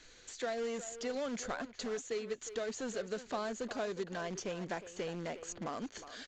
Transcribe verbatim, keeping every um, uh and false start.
Australia is still on track to receive its doses of the Pfizer COVID nineteen vaccine next month.